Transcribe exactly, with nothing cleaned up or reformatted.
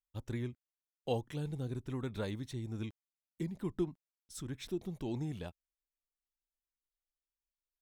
രാത്രിയിൽ Oakland നഗരത്തിലൂടെ drive ചെയ്യുന്നതിൽ എനിക്കൊട്ടും സുരക്ഷിതത്വം തോന്നിയില്ല.